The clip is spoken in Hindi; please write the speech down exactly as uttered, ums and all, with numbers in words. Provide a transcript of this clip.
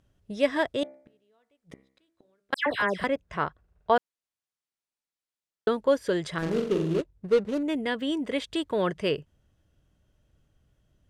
यह एक पीरियाडिक दृष्टिकोण पर आधारित था और मुद्दों को सुलझाने के लिए विभिन्न नवीन दृष्टिकोण थे।